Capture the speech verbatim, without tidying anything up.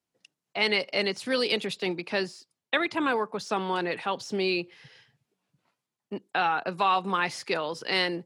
And it, and it's really interesting because every time I work with someone, it helps me uh, evolve my skills. And